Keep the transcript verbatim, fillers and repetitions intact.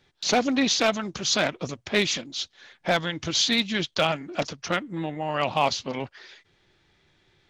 seventy-seven percent of the patients having procedures done at the Trenton Memorial Hospital